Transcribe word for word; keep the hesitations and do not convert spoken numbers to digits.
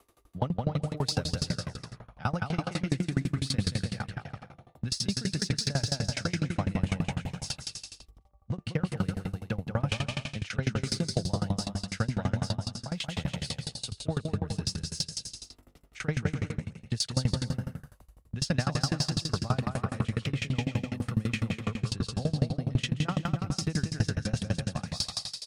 one point four seven zero. Allocate two to three percent of your capital. The secret to success in trading financial markets. Look carefully, don't rush, and trade with simple lines, trend lines, price channels, support and resistance. Trade rating. Disclaimer. This analysis is provided for educational and informational purposes only and should not be considered as investment advice.